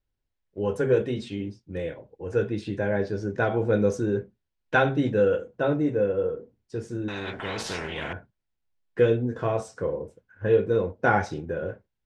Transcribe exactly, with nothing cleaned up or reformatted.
我这个地区没有，我这个地区大概就是大部分都是当地的当地的就是 grocery 啊，跟 Costco，还有那种大型的